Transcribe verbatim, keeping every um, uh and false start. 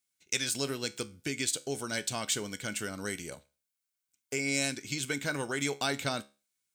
It is literally like the biggest overnight talk show in the country on radio. And he's been kind of a radio icon